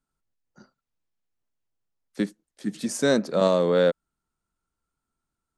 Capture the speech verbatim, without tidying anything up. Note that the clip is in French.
fifty Cent, ah ouais.